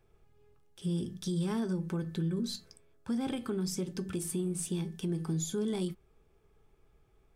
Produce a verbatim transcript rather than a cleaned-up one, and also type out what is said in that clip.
que, guiado por tu luz, pueda reconocer tu presencia que me consuela y